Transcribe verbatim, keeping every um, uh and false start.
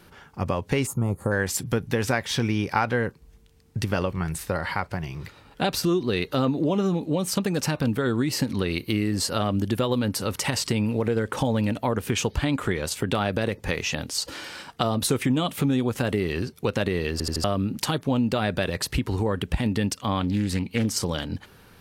about pacemakers, but there's actually other developments that are happening. Absolutely. Um, one of them, one something that's happened very recently is um, the development of testing what they're calling an artificial pancreas for diabetic patients. Um, so if you're not familiar with that is, what that is, is um, type one diabetics, people who are dependent on using insulin,